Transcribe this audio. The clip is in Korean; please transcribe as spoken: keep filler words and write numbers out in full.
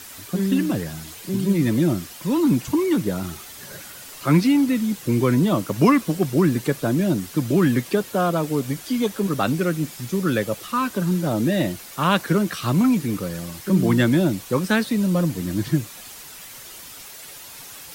그건 음. 틀린 말이야. 무슨 얘기냐면 그거는 초능력이야. 당신들이 본 거는요, 그러니까 뭘 보고 뭘 느꼈다면 그 뭘 느꼈다라고 느끼게끔 만들어진 구조를 내가 파악을 한 다음에 아 그런 감흥이 든 거예요. 그럼 음. 뭐냐면 여기서 할 수 있는 말은 뭐냐면은